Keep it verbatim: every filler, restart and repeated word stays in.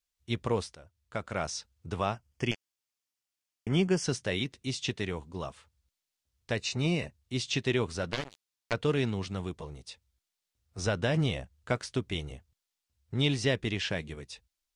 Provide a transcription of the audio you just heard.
И просто, как раз, два, три. Книга состоит из четырех глав. Точнее, из четырех заданий, которые нужно выполнить. Задания, как ступени. Нельзя перешагивать.